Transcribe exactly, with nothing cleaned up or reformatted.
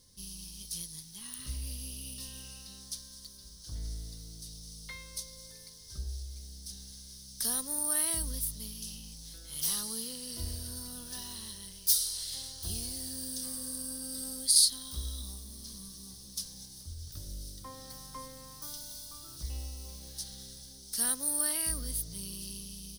in the night. Come away with me and I will write you a song. Come away with me.